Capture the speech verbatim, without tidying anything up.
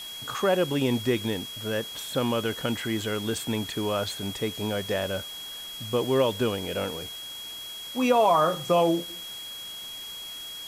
incredibly indignant that some other countries are listening to us and taking our data, but we're all doing it, aren't we? We are, though